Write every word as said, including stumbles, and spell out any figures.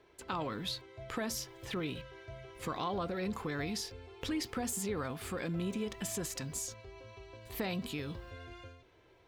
hours, press three. For all other inquiries, please press zero for immediate assistance. Thank you.